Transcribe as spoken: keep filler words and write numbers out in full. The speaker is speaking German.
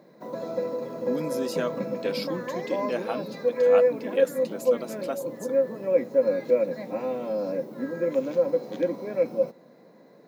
Unsicher und mit der Schultüte in der Hand betraten die Erstklässler das Klassenzimmer.